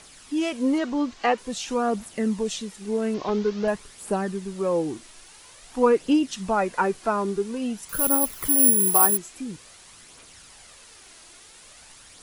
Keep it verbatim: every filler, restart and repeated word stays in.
He had nibbled at the shrubs and bushes growing on the left side of the road, for at each bite I found the leaves cut off clean by his teeth.